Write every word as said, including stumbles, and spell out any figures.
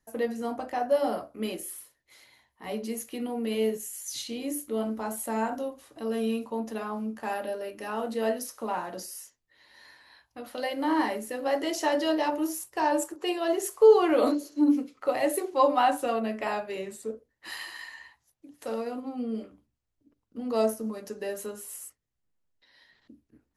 previsão para cada mês. Aí diz que no mês X do ano passado ela ia encontrar um cara legal de olhos claros. Eu falei, Nai, você vai deixar de olhar para os caras que têm olho escuro, com essa informação na cabeça. Então eu não, não gosto muito dessas,